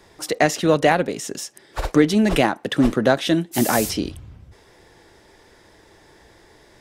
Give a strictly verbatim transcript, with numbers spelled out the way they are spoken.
to S Q L databases, bridging the gap between production and I T.